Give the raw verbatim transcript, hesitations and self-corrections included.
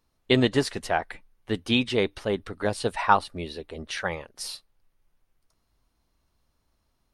In the discotheque, the D J played progressive house music and trance.